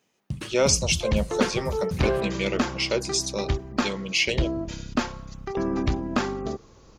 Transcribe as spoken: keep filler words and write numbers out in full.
Ясно, что необходимы конкретные меры вмешательства для уменьшения